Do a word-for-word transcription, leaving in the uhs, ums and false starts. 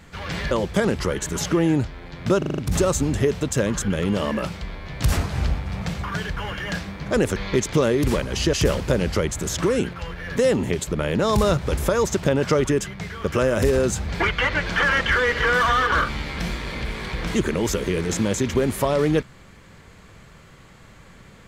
It penetrates the screen, but doesn't hit the tank's main armor. And if it's played when a shell penetrates the screen, then hits the main armor but fails to penetrate it, the player hears, "We didn't penetrate their armor." You can also hear this message when firing at